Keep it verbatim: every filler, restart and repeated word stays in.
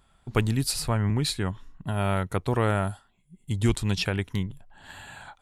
поделиться с вами мыслью, которая идет в начале книги.